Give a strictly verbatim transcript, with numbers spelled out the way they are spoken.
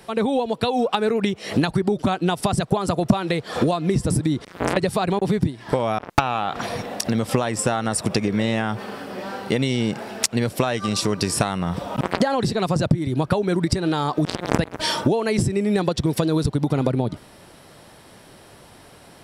Upande huu wa mwaka huu amerudi na kuibuka nafasi ya kwanza kwa upande wa Mister C B. Jafari, mambo vipi? Poa. Ah, nimefurahi sana, sikutegemea. Yaani nimefurahi kinshoti sana. Jana ulishika nafasi ya pili, mwaka huu umerudi tena na wewe unahisi ni nini ambacho kimefanya uweze kuibuka nambari moja?